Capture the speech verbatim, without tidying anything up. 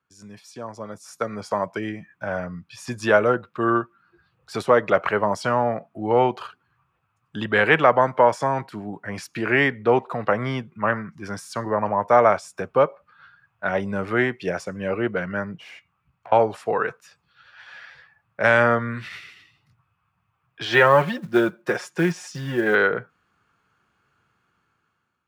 des inefficiences dans notre système de santé. Euh, puis si dialogue peut, que ce soit avec de la prévention ou autre, libérer de la bande passante ou inspirer d'autres compagnies, même des institutions gouvernementales à step up, à innover puis à s'améliorer, ben man, all for it. Euh, j'ai envie de tester si... Euh,